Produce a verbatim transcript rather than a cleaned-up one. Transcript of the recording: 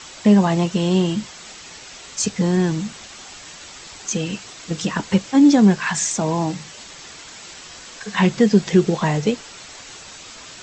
내가 만약에 지금 이제 여기 앞에 편의점을 갔어. 그 갈 때도 들고 가야 돼?